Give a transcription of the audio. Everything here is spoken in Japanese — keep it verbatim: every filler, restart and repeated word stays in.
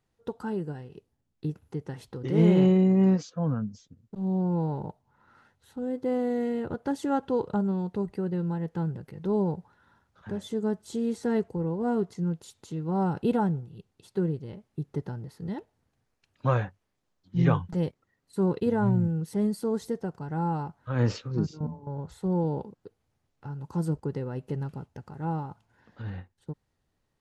と海外行ってた人で、ええ、そうなんですね。そう、それで私はとあの東京で生まれたんだけど、はい。私が小さい頃はうちの父はイランに一人で行ってたんですね。はい。うん、イラン。で、そう、イラうん。ン戦争してたから、はい、そうであすね。の、そう、あの家族では行けなかったから、はい。